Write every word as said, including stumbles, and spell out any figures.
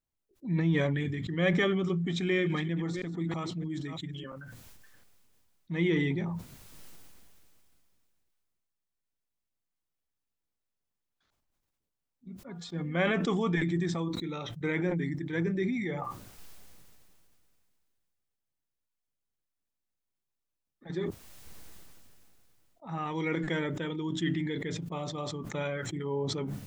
नहीं यार, नहीं देखी मैं क्या, अभी मतलब पिछले महीने भर से कोई खास मूवीज देखी नहीं है मैंने। नहीं है ये क्या? अच्छा, मैंने तो वो देखी थी साउथ की, लास्ट ड्रैगन देखी थी। ड्रैगन देखी क्या? अच्छा। हाँ, वो लड़का रहता है, मतलब वो चीटिंग करके ऐसे पास वास होता है, फिर वो सब